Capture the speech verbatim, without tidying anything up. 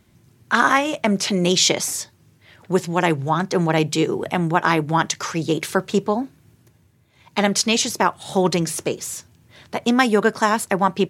I am tenacious with what I want and what I do and what I want to create for people. And I'm tenacious about holding space. That in my yoga class, I want people